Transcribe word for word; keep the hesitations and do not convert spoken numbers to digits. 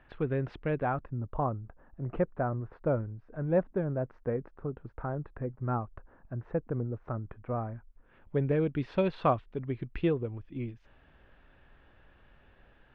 were then spread out in the pond, and kept down with stones, and left there in that state till it was time to take them out, and set them in the sun to dry, when they would be so soft that we could peel them with ease.